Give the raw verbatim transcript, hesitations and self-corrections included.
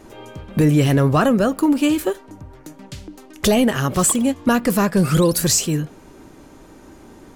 Wil je hen een warm welkom geven? Kleine aanpassingen maken vaak een groot verschil.